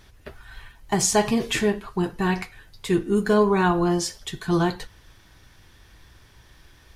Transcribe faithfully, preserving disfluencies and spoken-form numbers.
A second trip went back to Ugawarawas to collect